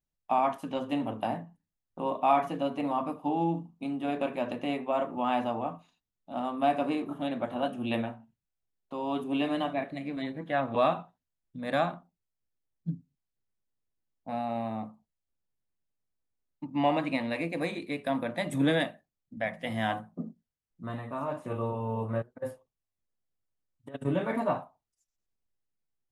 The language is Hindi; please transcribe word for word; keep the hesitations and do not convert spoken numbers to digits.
आठ से दस दिन भरता है। तो आठ से दस दिन वहाँ पे खूब इंजॉय करके आते थे। एक बार वहाँ ऐसा हुआ, अ, मैं कभी उसमें बैठा था झूले में। तो झूले में ना बैठने की वजह से क्या हुआ, मेरा अ, मामा जी कहने लगे कि भाई एक काम करते हैं, झूले में बैठते हैं आज। मैंने कहा चलो। मैं जब झूले में बैठा था